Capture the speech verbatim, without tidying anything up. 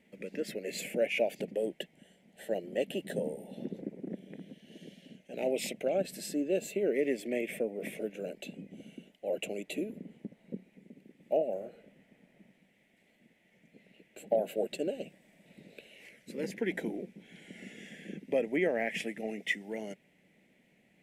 But this one is fresh off the boat from Mexico. And I was surprised to see this here. It is made for refrigerant R twenty-two or R four ten A. So that's pretty cool. But we are actually going to run